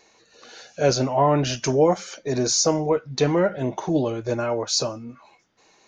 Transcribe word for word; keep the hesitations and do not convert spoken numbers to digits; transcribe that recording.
As an orange dwarf, it is somewhat dimmer and cooler than our Sun.